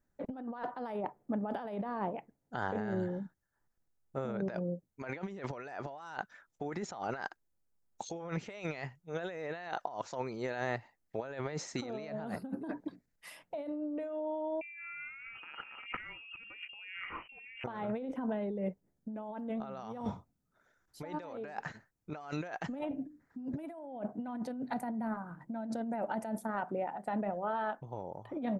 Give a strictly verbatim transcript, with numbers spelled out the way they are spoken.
มันวัดอะไรอ่ะมันวัดอะไรได้อ่ะอ่เออาเออเแต่ออมันก็มีเหตุผลแหละเพราะว่าครูที่สอนอ่ะครูมันเข่งไงมันก็เลยได้ออกทรงอย่างนี้อยู่แล้วไงผมก็เลยไม่ซีเอเรียสเท่าไหร่อเอ็นดูเอปายไม่ได้อทำอะไรเลยนอนอย่างอ๋อเหรอเดียวไม่ใช่โดดด้วยนอนด้วยไม่ไม่โดดนอนจนอาจารย์ด่านอนจนแบบอาจารย์สาปเลยอะอาจารย์แบบว่าโอ้โหอย่าง